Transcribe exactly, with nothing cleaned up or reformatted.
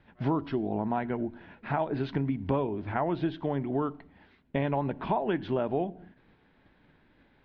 virtual? Am I go? How is this going to be both? How is this going to work? And on the college level,